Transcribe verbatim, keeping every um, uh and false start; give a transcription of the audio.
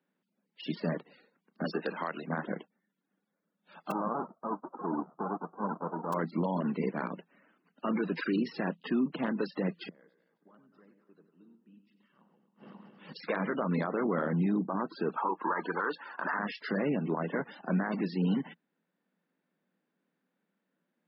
she said, as if it hardly mattered. A large oak tree stood at the top of a large lawn gave out. Under the tree sat two canvas deck chairs, one draped with a blue beach towel. Scattered on the other were a new box of Hope regulars, an ashtray and lighter, a magazine,